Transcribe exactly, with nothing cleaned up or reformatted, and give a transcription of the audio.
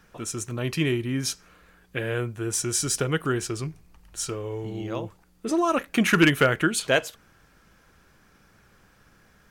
This is the nineteen eighties, and this is systemic racism. So yep. There's a lot of contributing factors. That's